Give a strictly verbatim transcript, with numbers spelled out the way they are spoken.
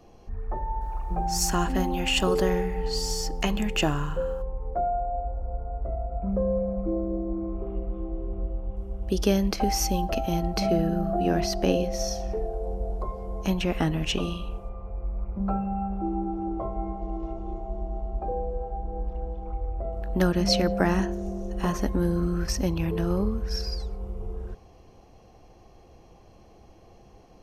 Soften your shoulders and your jaw. Begin to sink into your space and your energy. Notice your breath as it moves in your nose